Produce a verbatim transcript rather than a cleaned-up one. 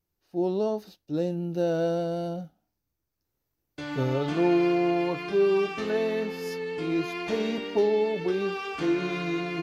full of splendor. The Lord will bless his people with peace.